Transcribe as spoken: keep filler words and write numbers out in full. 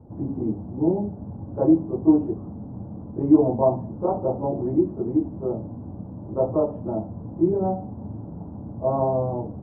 пяти дней количество точек приема банковских карт должно увеличиться, увеличиться достаточно сильно.